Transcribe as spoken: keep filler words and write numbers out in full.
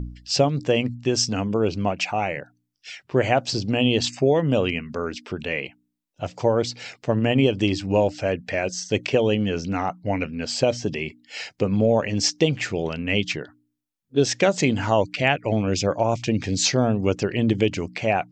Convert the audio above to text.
Some think this number is much higher, perhaps as many as four million birds per day. Of course, for many of these well-fed pets, the killing is not one of necessity, but more instinctual in nature. Discussing how cat owners are often concerned with their individual cat